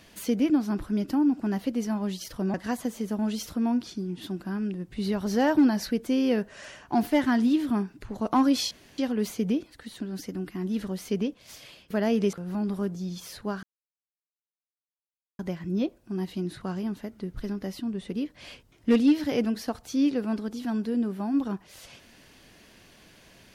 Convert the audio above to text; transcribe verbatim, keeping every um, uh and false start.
C D dans un premier temps, donc on a fait des enregistrements. Grâce à ces enregistrements qui sont quand même de plusieurs heures, on a souhaité euh, en faire un livre pour enrichir le C D, parce que c'est donc un livre C D. Voilà, il est vendredi soir dernier, on a fait une soirée en fait de présentation de ce livre. Le livre est donc sorti le vendredi vingt-deux novembre.